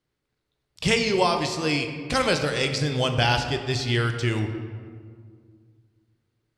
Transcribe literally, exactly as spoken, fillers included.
K U obviously kind of has their eggs in one basket this year to